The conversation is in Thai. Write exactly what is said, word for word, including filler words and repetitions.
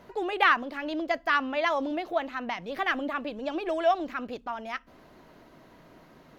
กูไม่ด่ามึงครั้งนี้มึงจะจำไหมเล่าว่ามึงไม่ควรทำแบบนี้ขนาดมึงทำผิดมึงยังไม่รู้เลยว่ามึงทำผิดตอนเนี้ย